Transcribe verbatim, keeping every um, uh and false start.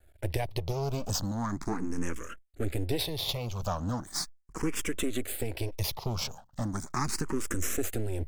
Adaptability is more important than ever. When conditions change without notice, quick strategic thinking is crucial, and with obstacles consistently in